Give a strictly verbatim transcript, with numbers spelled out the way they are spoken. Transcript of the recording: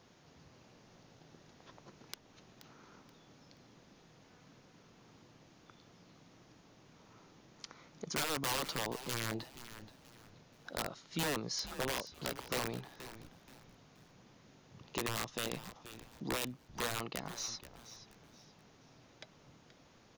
It's rather volatile and uh, fumes a lot like bromine, giving off a red-brown gas.